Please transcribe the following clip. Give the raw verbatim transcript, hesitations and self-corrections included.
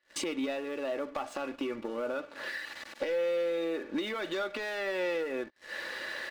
sería el verdadero pasar tiempo, ¿verdad? Eh, digo yo que